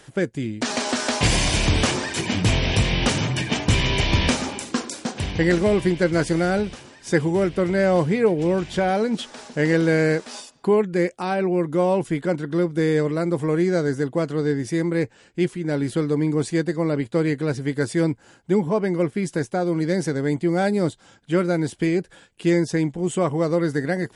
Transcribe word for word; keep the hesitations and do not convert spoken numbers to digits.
Feti. En el golf internacional se jugó el torneo Hero World Challenge en el eh, Court de Isleworth Golf y Country Club de Orlando, Florida, desde el cuatro de diciembre y finalizó el domingo siete con la victoria y clasificación de un joven golfista estadounidense de veintiún años, Jordan Spieth, quien se impuso a jugadores de gran